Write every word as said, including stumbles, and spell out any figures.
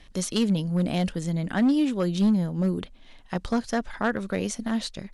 This evening, when Aunt was in an unusually genial mood, I plucked up heart of grace and asked her,